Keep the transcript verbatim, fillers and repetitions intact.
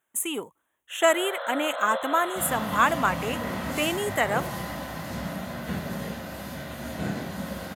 સિઓ શરીર અને આત્માની સંભાળ માટે તેની તરફ